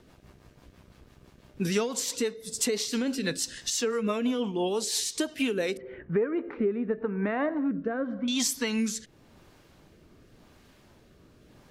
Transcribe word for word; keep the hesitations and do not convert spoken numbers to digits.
The Old Testament, in its ceremonial laws, stipulate very clearly that the man who does these things